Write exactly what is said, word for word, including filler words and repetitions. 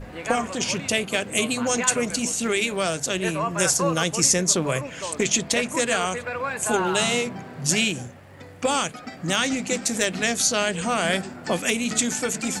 Qantas should take out eighty-one twenty-three. Well, it's only less than ninety cents away. They should take that out for leg D. But now you get to that left side high of eighty-two fifty-five.